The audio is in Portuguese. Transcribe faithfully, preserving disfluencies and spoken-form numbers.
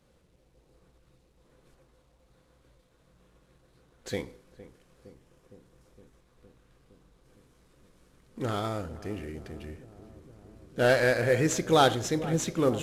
Sim. Ah, entendi, entendi. É, é, é reciclagem, sempre reciclando.